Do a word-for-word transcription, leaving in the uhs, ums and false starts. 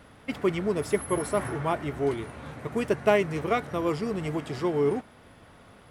по нему на всех парусах ума и воли. Какой-то тайный враг наложил на него тяжелую руку.